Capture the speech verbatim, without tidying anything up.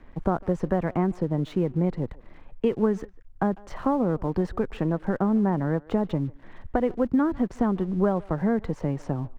I thought this a better answer than she admitted. It was a tolerable description of her own manner of judging, but it would not have sounded well for her to say so.